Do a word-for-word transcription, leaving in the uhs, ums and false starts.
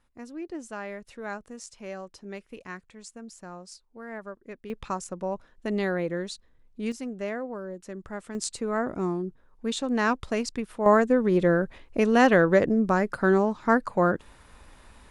As we desire throughout this tale to make the actors themselves, wherever it be possible, the narrators, using their words in preference to our own, we shall now place before the reader a letter written by Colonel Harcourt